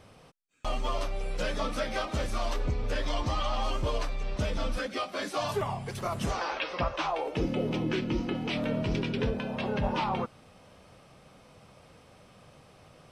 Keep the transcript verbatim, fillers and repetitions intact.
They gon' take your face off. They gon' rumble. They gon' take your face off. It's about drive. It's about power.